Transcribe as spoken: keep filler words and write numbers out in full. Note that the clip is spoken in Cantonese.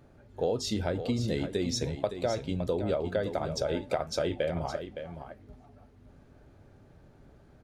嗰次喺堅尼地城北街見到有雞蛋仔、格仔餅賣